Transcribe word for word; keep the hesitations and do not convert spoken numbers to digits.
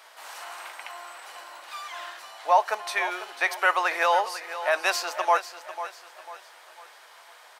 Welcome to Dix Beverly Hills, and this is the more...